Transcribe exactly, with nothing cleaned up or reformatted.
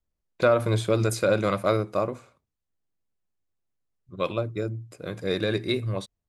تعرف ان السؤال ده اتسأل لي وانا في قعدة التعارف؟ والله بجد قامت قايله لي ايه مواصلات